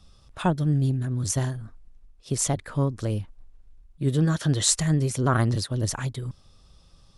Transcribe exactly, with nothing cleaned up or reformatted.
"Pardon me, mademoiselle," he said coldly. "You do not understand these lines as well as I do.